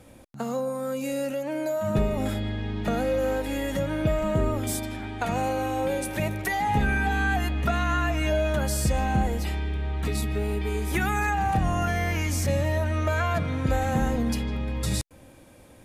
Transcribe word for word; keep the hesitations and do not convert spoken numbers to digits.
I want you to know I love you the most. I'll always be there right by your side. 'Cause baby, you're always in my mind. Just